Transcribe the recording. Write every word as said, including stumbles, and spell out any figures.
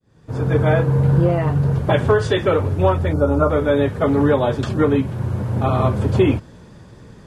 that they've had? Yeah. At first they thought it was one thing, then another, then they've come to realize it's really uh, fatigue.